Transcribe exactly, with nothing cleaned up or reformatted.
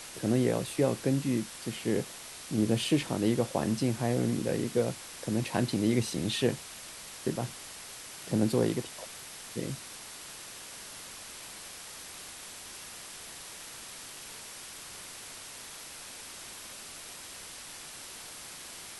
可能也要需要根据就是你的市场的一个环境，还有你的一个可能产品的一个形式，对吧？可能做一个调整。对。